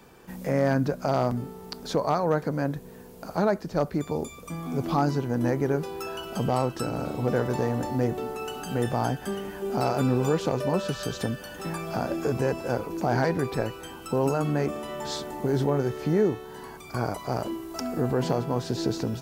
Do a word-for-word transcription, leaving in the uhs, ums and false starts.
And um, so I'll recommend, I like to tell people the positive and negative about uh, whatever they may, may buy. Uh, in the reverse osmosis system, uh, that uh, Fihydratech will eliminate, is one of the few uh, uh, reverse osmosis systems